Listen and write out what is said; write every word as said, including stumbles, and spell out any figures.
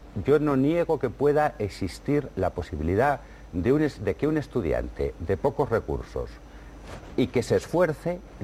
Yo no niego que pueda existir la posibilidad de, un, de que un estudiante de pocos recursos y que se esfuerce